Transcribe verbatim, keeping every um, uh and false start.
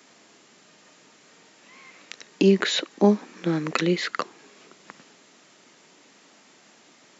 икс о на английском